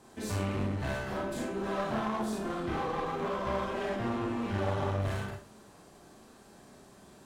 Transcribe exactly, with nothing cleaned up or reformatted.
Come to the house of the Lord.